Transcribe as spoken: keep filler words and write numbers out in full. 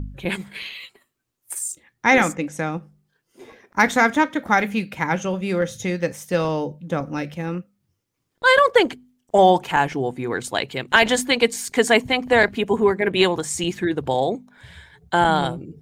Cameron. I don't think so. Actually, I've talked to quite a few casual viewers too that still don't like him. I don't think all casual viewers like him. I just think it's because I think there are people who are going to be able to see through the bull. Um, mm-hmm.